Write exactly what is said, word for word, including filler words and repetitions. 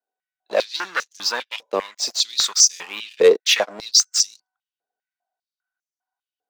La ville la plus importante située sur ces rives est Tchernivtsi.